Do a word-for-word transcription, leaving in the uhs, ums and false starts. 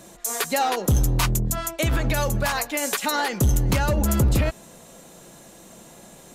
Yo, even go back in time. Yo,